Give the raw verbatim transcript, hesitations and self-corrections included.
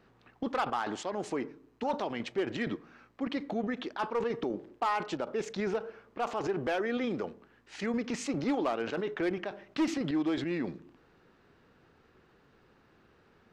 O trabalho só não foi totalmente perdido porque Kubrick aproveitou parte da pesquisa para fazer Barry Lyndon, filme que seguiu Laranja Mecânica, que seguiu dois mil e um.